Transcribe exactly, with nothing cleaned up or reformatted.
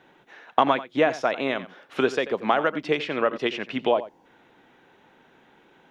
I'm like, yes, I am, for the sake of my reputation and the reputation of people I